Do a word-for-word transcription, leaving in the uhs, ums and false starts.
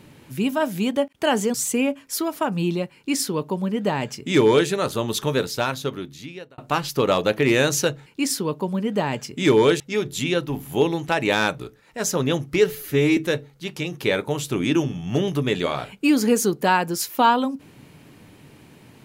Viva a vida, trazendo você, sua família e sua comunidade. E hoje nós vamos conversar sobre o Dia da Pastoral da Criança e sua comunidade. E hoje e o Dia do Voluntariado. Essa união perfeita de quem quer construir um mundo melhor. E os resultados falam